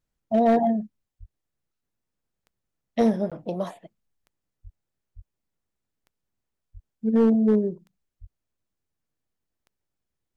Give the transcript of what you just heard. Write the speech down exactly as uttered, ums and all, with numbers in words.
うん、うん、うん、いますね。うん、